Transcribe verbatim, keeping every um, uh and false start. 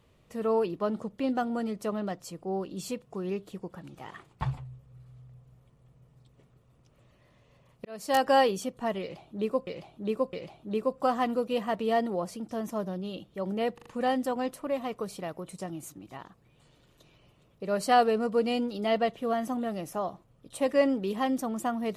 트로 이번 국빈 방문 일정을 마치고 이십구 일 귀국합니다. 러시아가 이십팔 일 미국, 미국, 미국과 한국이 합의한 워싱턴 선언이 영내 불안정을 초래할 것이라고 주장했습니다. 러시아 외무부는 이날 발표한 성명에서 최근 미한 정상회담